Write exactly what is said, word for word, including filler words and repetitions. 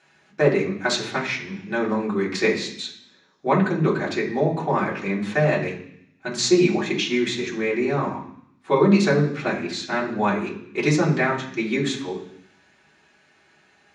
Bedding as a fashion no longer exists. One can look at it more quietly and fairly, and see what its uses really are. For in its own place and way, it is undoubtedly useful.